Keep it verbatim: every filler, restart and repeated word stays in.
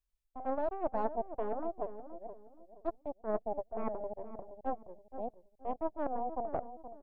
And a letter about the family history, just before the establishment of the United States, Abraham Lincoln wrote,